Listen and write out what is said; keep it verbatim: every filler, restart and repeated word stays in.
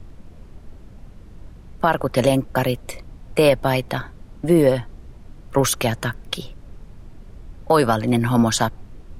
Farkut ja lenkkarit, teepaita, vyö, ruskea takki. Oivallinen homo sappi.